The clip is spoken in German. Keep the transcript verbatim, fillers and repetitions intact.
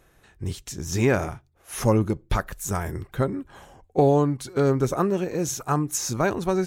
nicht sehr vollgepackt sein können. Und äh, das andere ist, am zweiundzwanzigsten